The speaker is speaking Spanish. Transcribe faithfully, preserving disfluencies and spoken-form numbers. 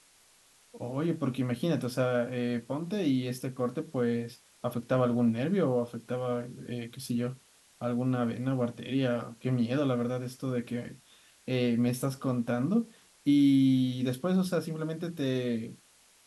Oye, porque imagínate, o sea, eh, ponte y este corte pues afectaba algún nervio o afectaba, eh, qué sé yo, alguna vena o arteria. Qué miedo, la verdad, esto de que eh, me estás contando. Y después, o sea, simplemente te,